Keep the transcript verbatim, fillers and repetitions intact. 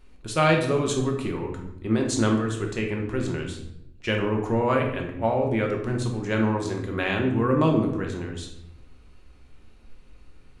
Besides those who were killed, immense numbers were taken prisoners. General Croy and all the other principal generals in command were among the prisoners.